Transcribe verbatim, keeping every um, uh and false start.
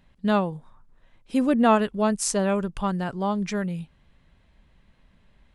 No, he would not at once set out upon that long journey.